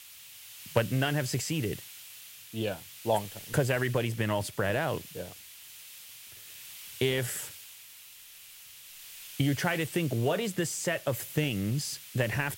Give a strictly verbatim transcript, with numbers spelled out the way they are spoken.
but none have succeeded. Yeah, long time. Because everybody's been all spread out. Yeah. If you try to think, what is the set of things that have